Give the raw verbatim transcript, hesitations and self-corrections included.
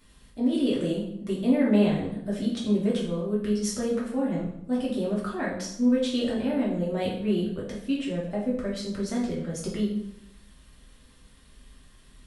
Immediately, the inner man of each individual would be displayed before him, like a game of cards, in which he unerringly might read what the future of every person presented was to be.